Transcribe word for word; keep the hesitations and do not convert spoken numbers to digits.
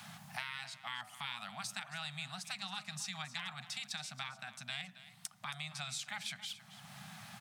as our Father. What's that really mean? Let's take a look and see what God would teach us about that today by means of the Scriptures.